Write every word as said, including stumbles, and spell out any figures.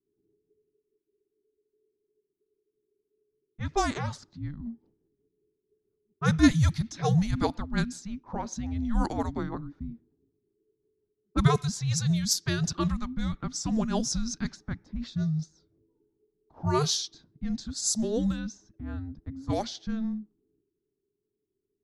If I asked you, I bet you could tell me about the Red Sea crossing in your autobiography. About the season you spent under the boot of someone else's expectations, crushed into smallness and exhaustion.